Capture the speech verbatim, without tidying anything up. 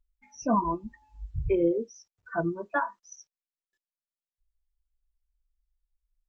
song is Come With Us.